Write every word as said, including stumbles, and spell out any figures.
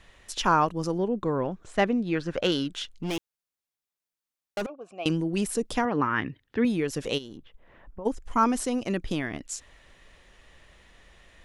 This child was a little girl, seven years of age, named the other was named Louisa Caroline, three years of age, both promising in appearance.